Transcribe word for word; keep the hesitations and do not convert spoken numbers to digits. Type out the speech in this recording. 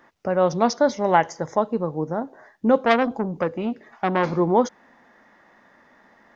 Però els nostres relats de foc i beguda no poden competir amb el bromós